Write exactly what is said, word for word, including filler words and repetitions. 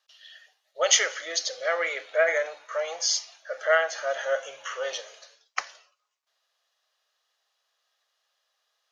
When she refused to marry a pagan prince, her parents had her imprisoned.